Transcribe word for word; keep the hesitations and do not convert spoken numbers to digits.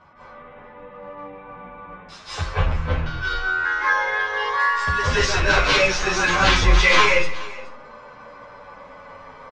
Listen up, gangsters and hunters with your head.